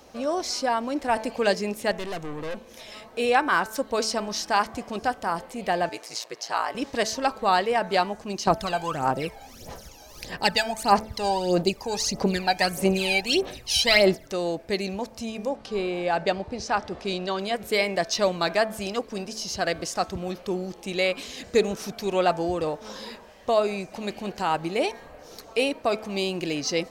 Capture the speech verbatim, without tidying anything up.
Io siamo entrati con l'Agenzia del Lavoro e a marzo poi siamo stati contattati dalla Vetri Speciali, presso la quale abbiamo cominciato a lavorare. Abbiamo fatto dei corsi come magazzinieri, scelto per il motivo che abbiamo pensato che in ogni azienda c'è un magazzino, quindi ci sarebbe stato molto utile per un futuro lavoro. Poi come contabile e poi come inglese.